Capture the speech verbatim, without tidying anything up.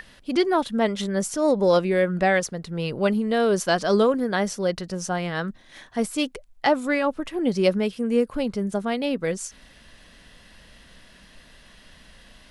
He did not mention a syllable of your embarrassment to me, when he knows that, alone and isolated as I am, I seek every opportunity of making the acquaintance of my neighbors.